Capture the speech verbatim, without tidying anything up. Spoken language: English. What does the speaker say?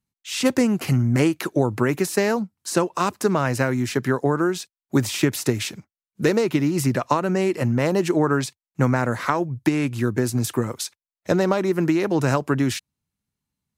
Shipping can make or break a sale, so optimize how you ship your orders with ShipStation. They make it easy to automate and manage orders no matter how big your business grows. And they might even be able to help reduce